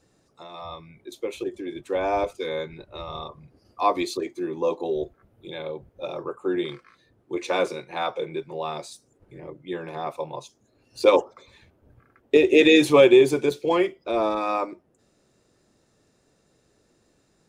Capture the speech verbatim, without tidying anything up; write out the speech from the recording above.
um, especially through the draft and um, obviously through local, you know, uh, recruiting, which hasn't happened in the last, you know, year and a half almost. So it, it is what it is at this point. Um,